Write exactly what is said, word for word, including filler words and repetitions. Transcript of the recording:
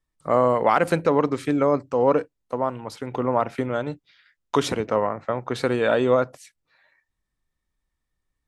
اه، وعارف انت برضه في اللي هو الطوارئ، طبعا المصريين كلهم عارفينه يعني. كشري طبعا، فاهم؟ كشري اي وقت.